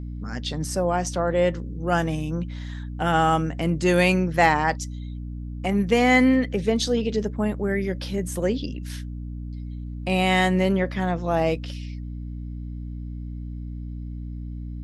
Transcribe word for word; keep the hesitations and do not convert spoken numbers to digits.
much. And so I started running um, and doing that. And then eventually you get to the point where your kids leave. And then you're kind of like,